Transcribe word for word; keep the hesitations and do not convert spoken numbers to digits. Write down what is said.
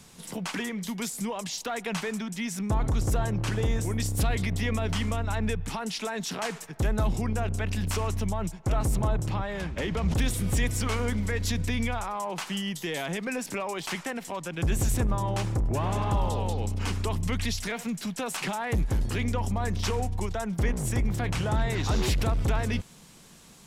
Problem, du bist nur am Steigern, wenn du diesen Markus einbläst. Und ich zeige dir mal, wie man eine Punchline schreibt, denn nach hundert Battles sollte man das mal peilen. Ey, beim Dissen zählst du irgendwelche Dinge auf, wie der Himmel ist blau, ich fick deine Frau, deine Diss ist im Auf. Wow, doch wirklich treffen tut das kein. Bring doch mal einen Joke oder einen witzigen Vergleich, anstatt deine